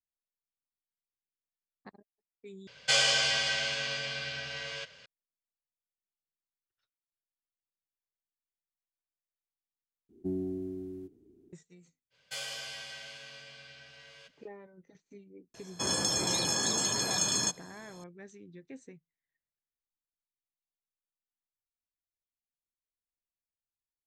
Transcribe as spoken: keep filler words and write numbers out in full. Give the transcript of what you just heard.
Sí. Sí, claro que sí, que si te que sí, te va a apuntar o algo así, yo qué sé.